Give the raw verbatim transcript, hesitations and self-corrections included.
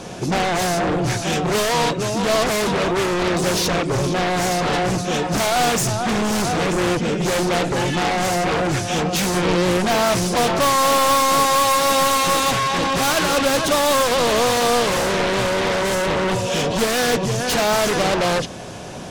من رویای روز شب من تصبیح روی لب من جونم آقا طلب تو یک کربلا